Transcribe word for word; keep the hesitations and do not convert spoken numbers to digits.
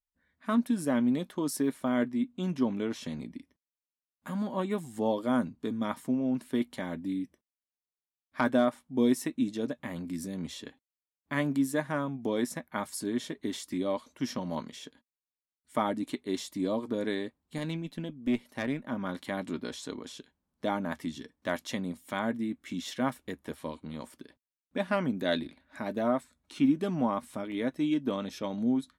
هم تو زمینه توسعه فردی این جمله رو شنیدید. اما آیا واقعاً به مفهوم اون فکر کردید؟ هدف باعث ایجاد انگیزه میشه. انگیزه هم باعث افزایش اشتیاق تو شما میشه. فردی که اشتیاق داره یعنی میتونه بهترین عملکرد رو داشته باشه. در نتیجه در چنین فردی پیشرفت اتفاق میفته. به همین دلیل هدف کلید موفقیت یه دانش آموز